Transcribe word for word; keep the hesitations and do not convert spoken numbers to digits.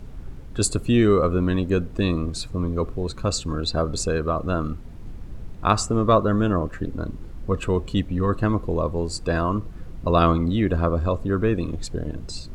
Just a few of the many good things Flamingo Pool's customers have to say about them. Ask them about their mineral treatment, which will keep your chemical levels down, allowing you to have a healthier bathing experience.